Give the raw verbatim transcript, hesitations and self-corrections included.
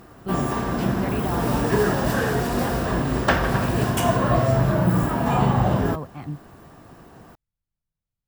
thirty dollars.